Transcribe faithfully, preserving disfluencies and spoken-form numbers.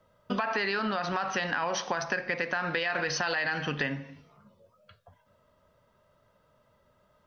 bat ere ondo asmatzen ahozko azterketetan behar bezala erantzuten.